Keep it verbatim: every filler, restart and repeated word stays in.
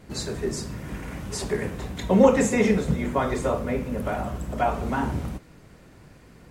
of his spirit. And what decisions do you find yourself making about, about the man?